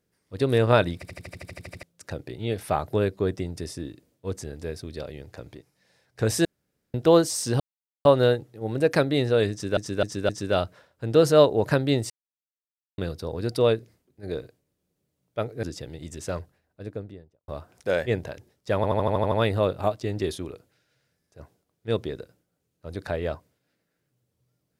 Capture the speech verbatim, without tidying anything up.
我就没有办法离看病，因为法规规定就是我只能在塑胶医院看病。可是很多时候呢，我们在看病的时候也是知道知道知道知道，很多时候我看病没有坐，我就坐在那个办公室前面椅子上，我就跟病人讲话，对，面谈，讲完完完完完完以后，好，今天结束了，这样没有别的，然后就开药。